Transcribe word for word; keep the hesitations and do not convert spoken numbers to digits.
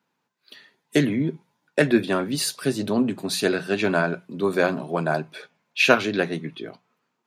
Élue, elle devient vice-présidente du conseil régional d'Auvergne-Rhône-Alpes, chargée de l'agriculture.